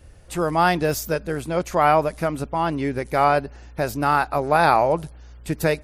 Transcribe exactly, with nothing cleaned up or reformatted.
to remind us that there's no trial that comes upon you that God has not allowed to take